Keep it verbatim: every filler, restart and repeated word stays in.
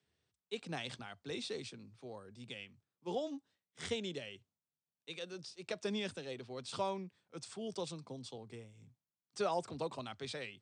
Ik neig naar PlayStation voor die game. Waarom? Geen idee. Ik, het, ik heb er niet echt een reden voor. Het is gewoon, het voelt als een console game. Terwijl het komt ook gewoon naar P C.